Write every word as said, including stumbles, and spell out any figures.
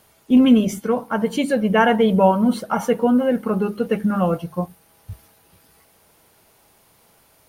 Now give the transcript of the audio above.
Il ministro ha deciso di dare dei bonus a seconda del prodotto tecnologico.